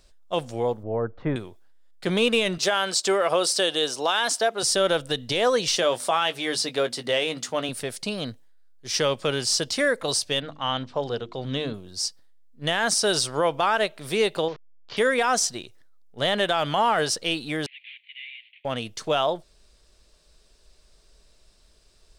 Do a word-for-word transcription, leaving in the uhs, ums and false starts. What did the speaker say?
of World War Two. Comedian Jon Stewart hosted his last episode of The Daily Show five years ago today in twenty fifteen. The show put a satirical spin on political news. NASA's robotic vehicle, Curiosity, landed on Mars eight years ago today in twenty twelve.